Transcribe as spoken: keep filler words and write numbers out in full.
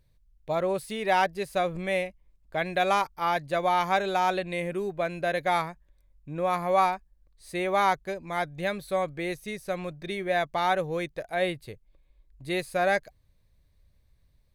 पड़ोसी राज्यसभमे कण्डला आ जवाहरलाल नेहरू बन्दरगाह, न्हावा शेवा'क माध्यमसँ बेसी समुद्री व्यापार होइत अछि, जे सड़क आ रेल मार्गक माध्यमसँ होइत अछि।